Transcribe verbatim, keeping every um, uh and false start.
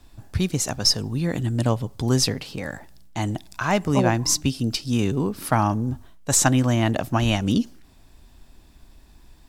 Previous episode, we are in the middle of a blizzard here, and I believe oh. I'm speaking to you from the sunny land of Miami.